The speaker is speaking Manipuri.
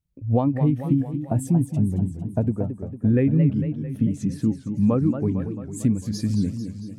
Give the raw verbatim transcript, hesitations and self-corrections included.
ꯋꯥꯡꯈꯩ ꯐꯤ ꯑꯁꯤꯅꯆꯤꯡꯕꯅꯤ ꯑꯗꯨꯒ ꯂꯩꯔꯨꯝꯒꯤ ꯐꯤꯁꯤꯁꯨ ꯃꯔꯨ ꯑꯣꯏꯅ ꯁꯤꯃꯁꯨ ꯁꯤꯖꯤꯟꯅꯩ꯫